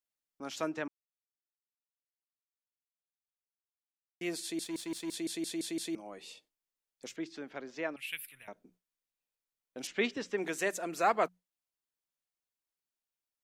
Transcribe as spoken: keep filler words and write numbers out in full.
Und dann stand der Jesus in euch. Er spricht zu den Pharisäern und Schriftgelehrten. Dann spricht es dem Gesetz am Sabbat.